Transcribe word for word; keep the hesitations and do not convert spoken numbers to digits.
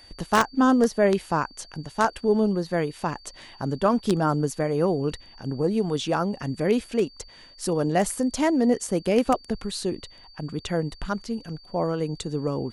The fat man was very fat, and the fat woman was very fat, and the donkey man was very old, and William was young and very fleet. So in less than ten minutes they gave up the pursuit and returned panting and quarrelling to the road.